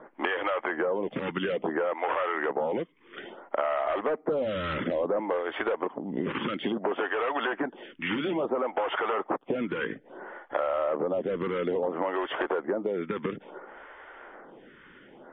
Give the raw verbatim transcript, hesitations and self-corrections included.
mehnatiga, qobiliyatiga, muharrirga bog'liq. Albatta, odam ichida bir xursandchilik bo'lsa kerak, lekin juda masalan boshqalar kutganday, bunaqa bir osmonga uchib ketadigan tarzda bir